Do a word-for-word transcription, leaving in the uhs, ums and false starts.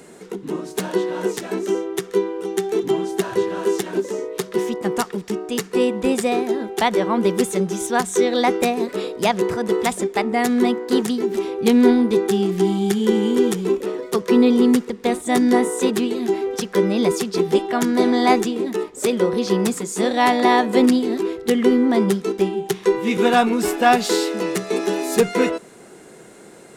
Il fut un temps où tout était désert, pas de rendez-vous samedi soir sur la terre. Il y avait trop de place, pas d'âme qui vive, le monde était vide. Aucune limite, personne à séduire. Tu connais la suite, je vais quand même la dire. C'est l'origine et ce sera l'avenir de l'humanité. Vive la moustache, ce petit